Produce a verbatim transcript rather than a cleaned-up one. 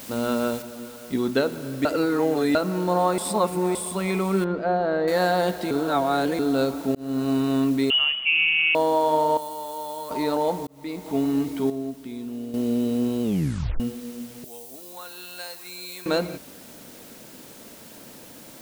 ما يدبر الأمر يفصل الآيات لعلكم بلقاء ربكم توقنون وهو الذي مد